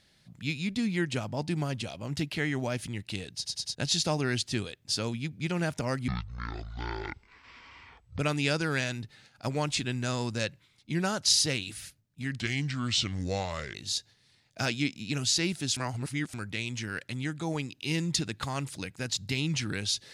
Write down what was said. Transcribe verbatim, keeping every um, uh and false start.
You you do your job. I'll do my job. I'm going to take care of your wife and your kids. That's just all there is to it. So you, you don't have to argue with me on that. But on the other end, I want you to know that you're not safe. You're dangerous and wise. Uh, you you know, safe is from fear from danger, and you're going into the conflict. That's dangerous.